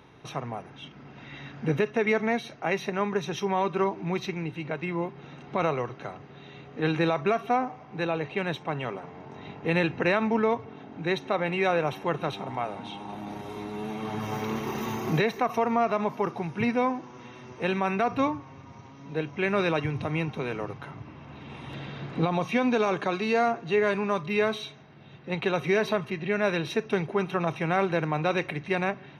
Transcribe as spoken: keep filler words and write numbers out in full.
Armadas. Desde este viernes a ese nombre se suma otro muy significativo para Lorca, el de la Plaza de la Legión Española, en el preámbulo de esta avenida de las Fuerzas Armadas. De esta forma damos por cumplido el mandato del Pleno del Ayuntamiento de Lorca. La moción de la Alcaldía llega en unos días en que la ciudad es anfitriona del sexto Encuentro Nacional de Hermandades Cristianas